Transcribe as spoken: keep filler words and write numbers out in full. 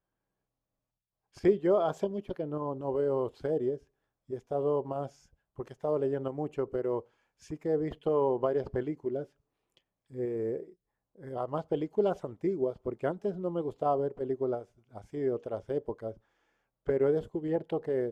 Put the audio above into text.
Sí, yo hace mucho que no, no veo series y he estado más, porque he estado leyendo mucho, pero sí que he visto varias películas, eh, eh, además películas antiguas, porque antes no me gustaba ver películas así de otras épocas, pero he descubierto que